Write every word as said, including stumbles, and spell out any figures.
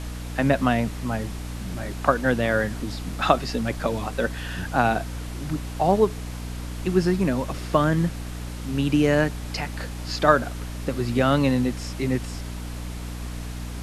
I met my my my partner there, and who's obviously my co-author. Uh, we, all of it was a you know a fun media tech startup that was young and in its in its